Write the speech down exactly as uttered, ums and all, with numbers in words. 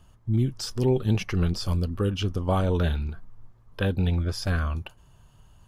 Mutes little instruments on the bridge of the violin, deadening the sound.